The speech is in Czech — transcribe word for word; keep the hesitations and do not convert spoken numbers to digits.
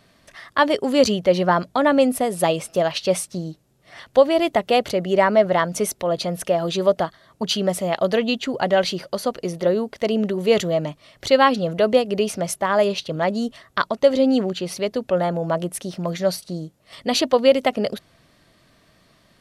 A vy uvěříte, že vám ona mince zajistila štěstí. Pověry také přebíráme v rámci společenského života. Učíme se je od rodičů a dalších osob i zdrojů, kterým důvěřujeme, převážně v době, kdy jsme stále ještě mladí a otevření vůči světu plnému magických možností. Naše pověry tak neustále